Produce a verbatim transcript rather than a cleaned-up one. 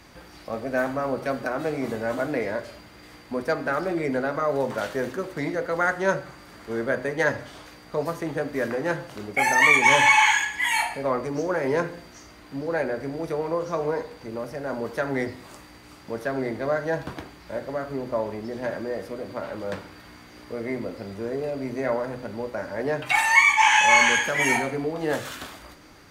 Còn cái giá ba một trăm tám mươi nghìn là giá bán lẻ. một trăm tám mươi nghìn là đã bao gồm cả tiền cước phí cho các bác nhá, gửi về tới nhà, không phát sinh thêm tiền nữa nhá, chỉ một trăm tám mươi nghìn thôi. Thế còn cái mũ này nhá, mũ này là cái mũ chống nốt không ấy thì nó sẽ là một trăm nghìn, một trăm nghìn các bác nhá. Đấy, các bác nhu cầu thì liên hệ với số điện thoại mà tôi ghi ở phần dưới video ấy, phần mô tả ấy nhá. À, một trăm nghìn cho cái mũ như này.